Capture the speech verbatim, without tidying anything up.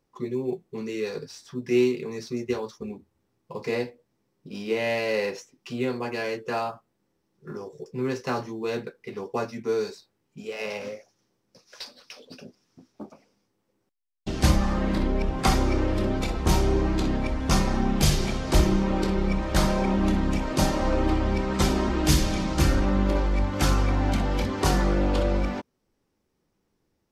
que nous, on est euh, soudés et on est solidaires entre nous. Ok? Yes! Guillaume Margareta, le nouvelle star du web et le roi du buzz. Yeah!